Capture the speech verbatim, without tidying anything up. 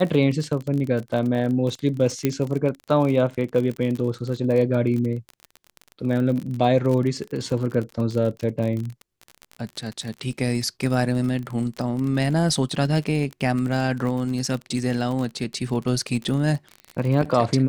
मैं ट्रेन से सफ़र नहीं करता, मैं मोस्टली बस से ही सफ़र करता हूँ या फिर कभी अपने दोस्तों के साथ चला गया गाड़ी में। तो मैं मतलब बाय रोड ही स सफ़र करता हूँ ज़्यादातर टाइम। अच्छा अच्छा ठीक है, इसके बारे में मैं ढूंढता हूँ। मैं ना सोच रहा था कि कैमरा ड्रोन ये सब चीज़ें लाऊं, अच्छी अच्छी फ़ोटोज़ खींचूं मैं। अरे यहाँ अच्छे काफ़ी अच्छे